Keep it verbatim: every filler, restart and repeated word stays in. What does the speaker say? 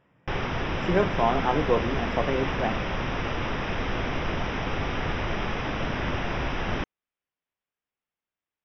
cereal prawn, aloo gobi, and sauteed eggplant.